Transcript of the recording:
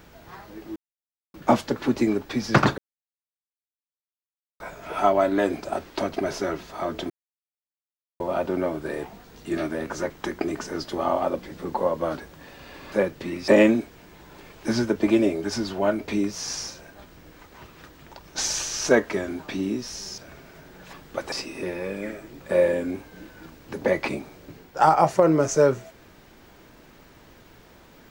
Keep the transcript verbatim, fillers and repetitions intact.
After putting the pieces together, how I learned, I taught myself how to, I don't know the, you know, the exact techniques as to how other people go about it. Third piece. Then, this is the beginning. This is one piece. Second piece. But here, and the backing. I, I found myself